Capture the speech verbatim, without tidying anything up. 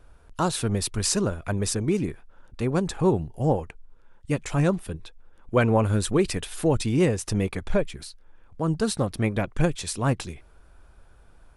As for Miss Priscilla and Miss Amelia, they went home awed, yet triumphant. When one has waited forty years to make a purchase, one does not make that purchase lightly.